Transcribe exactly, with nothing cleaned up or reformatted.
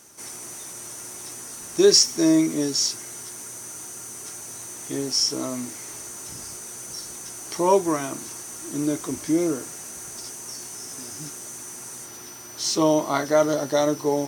This thing is is um, programmed in the computer. Mm-hmm. So I gotta I gotta go